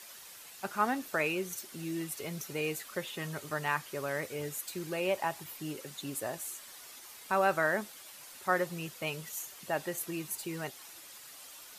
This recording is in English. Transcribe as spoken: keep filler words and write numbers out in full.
A common phrase used in today's Christian vernacular is to lay it at the feet of Jesus. However, part of me thinks that this leads to an